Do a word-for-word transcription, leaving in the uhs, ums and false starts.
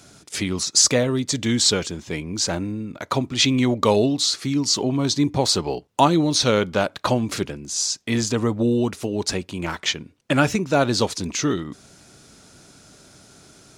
feels scary to do certain things, and accomplishing your goals feels almost impossible. I once heard that confidence is the reward for taking action, and I think that is often true.